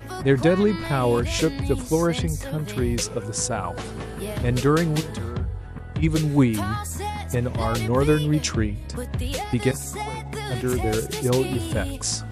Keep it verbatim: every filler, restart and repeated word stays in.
Their deadly power shook the flourishing countries of the South, and during winter, even we, in our northern retreat, began to quake under their ill effects.